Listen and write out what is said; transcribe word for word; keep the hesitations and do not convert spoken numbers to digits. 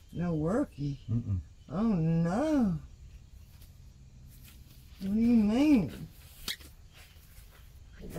No working? Mm-mm. Oh no. What do you mean?